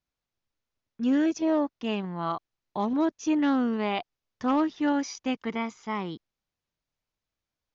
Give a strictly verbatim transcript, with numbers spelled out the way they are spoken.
入場券をお持ちの上、投票してください。